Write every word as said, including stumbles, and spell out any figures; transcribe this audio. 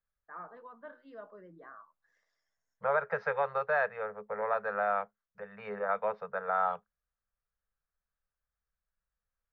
Dai, quando arriva poi vediamo. Ma perché secondo te arriva quello là della, dell'I- la cosa della,